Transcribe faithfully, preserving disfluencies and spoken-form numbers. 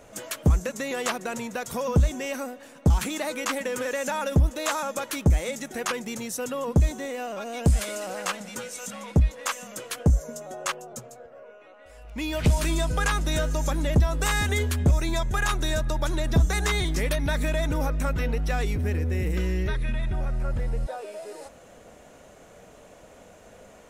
वंडदे यादां नींदा खो लैंदे हां आही रह गए जेड़े मेरे नाल हुंदे आ बाकी गए जिथे पैंदी नी सनो कहंदे आ नी ओ डोरियां परांदियां तो बन्ने जांदे नी डोरियां परांदियां तो बन्ने जांदे नी जेड़े नखरे नू हत्थां ते नचाई फिरदे नखरे नू हत्थां ते नचाई